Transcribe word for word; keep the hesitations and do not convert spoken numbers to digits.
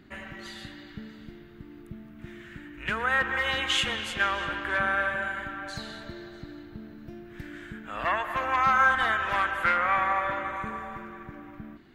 No admissions, no regrets. All for one and one for all.